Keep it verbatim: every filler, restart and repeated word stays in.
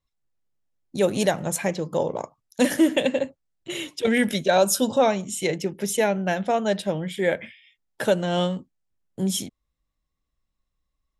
有一两个菜就够了。就是比较粗犷一些，就不像南方的城市，可能你喜